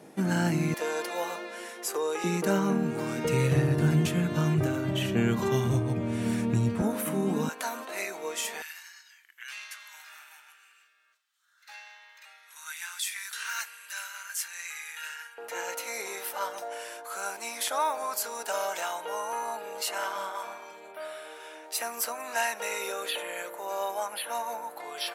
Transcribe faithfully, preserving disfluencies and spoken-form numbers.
来得多，所以当我跌断翅膀的时候，你不负我，但陪我学忍痛。我要去看的最远的地方，和你手足到了梦想，像从来没有失过望，受过伤。